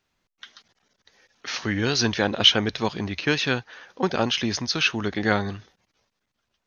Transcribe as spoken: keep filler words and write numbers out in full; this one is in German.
Früher sind wir an Aschermittwoch in die Kirche und anschließend zur Schule gegangen.